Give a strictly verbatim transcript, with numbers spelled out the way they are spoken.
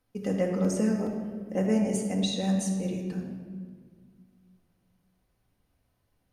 Ite de Klozelo revenis en ŝian spiriton.